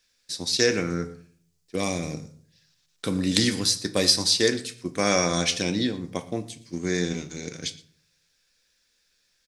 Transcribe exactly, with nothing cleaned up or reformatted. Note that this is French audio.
essentiel. Euh, tu vois, euh, comme les livres, c'était pas essentiel, tu pouvais pas acheter un livre, mais par contre, tu pouvais euh, acheter